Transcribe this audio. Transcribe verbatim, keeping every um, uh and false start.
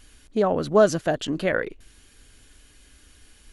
He always was a fetch and carry.